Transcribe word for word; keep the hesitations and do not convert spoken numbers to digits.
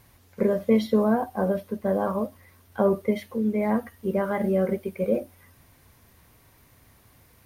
Prozesua adostuta dago, hauteskundeak iragarri aurretik ere.